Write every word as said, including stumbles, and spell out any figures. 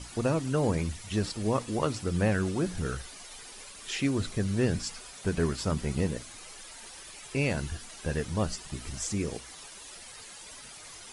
Without knowing just what was the matter with her, she was convinced that there was something in it, and that it must be concealed.